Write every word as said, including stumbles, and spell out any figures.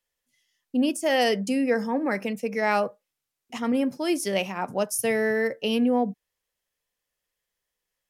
You need to do your homework and figure out how many employees do they have? What's their annual